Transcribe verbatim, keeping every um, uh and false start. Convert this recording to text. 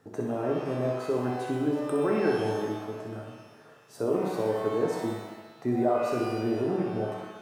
to nine, and x over two is greater than or equal to nine. So to solve for this, we do the opposite of division. We multiply